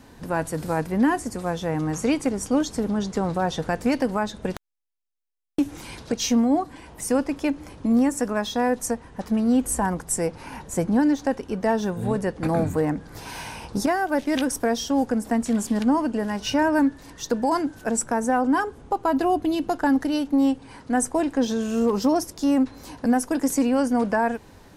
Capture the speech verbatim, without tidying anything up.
двадцать два двенадцать, уважаемые зрители, слушатели, мы ждем ваших ответов, ваших предположений, почему все-таки не соглашаются отменить санкции Соединенные Штаты и даже вводят новые. Я, во-первых, спрошу у Константина Смирнова для начала, чтобы он рассказал нам поподробнее, поконкретнее, насколько жесткий, насколько серьезный удар